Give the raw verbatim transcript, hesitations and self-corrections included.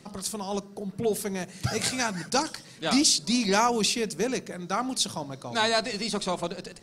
van alle ontploffingen. Ik ging uit mijn dak. Ja. Die, die rauwe shit wil ik. En daar moet ze gewoon mee komen. Nou ja, het is ook zo van... Het, het,